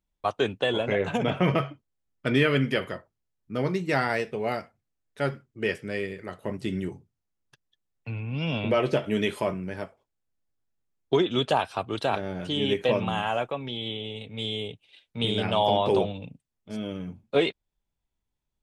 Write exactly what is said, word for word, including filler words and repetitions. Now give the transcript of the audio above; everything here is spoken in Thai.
มาตื่นเต้นโอเค แล้วเนี่ย นะอันนี้เป็นเกี่ยวกับนวนิยายแต่ว่าก็เบสในหลักความจริงอยู่อืมคุณบารู้จักยูนิคอร์นไหมครับอุ้ยรู้จักครับรู้จัอ่ากที่ยูนิคอร์นเป็นม้าแล้วก็มีมีมีมีหนามนอตรงตูดตรงเออเอ้ย